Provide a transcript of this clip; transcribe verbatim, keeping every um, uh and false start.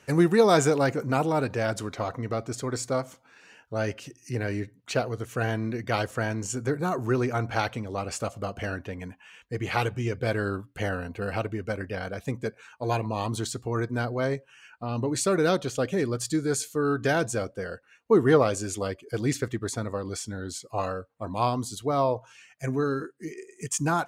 And we realized that like not a lot of dads were talking about this sort of stuff. Like, you know, you chat with a friend, guy friends, they're not really unpacking a lot of stuff about parenting and maybe how to be a better parent or how to be a better dad. I think that a lot of moms are supported in that way. Um, but we started out just like, hey, let's do this for dads out there. What we realize is like at least fifty percent of our listeners are, are moms as well. And we're, it's not